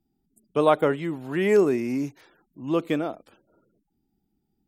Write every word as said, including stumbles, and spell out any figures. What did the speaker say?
But like, are you really looking up?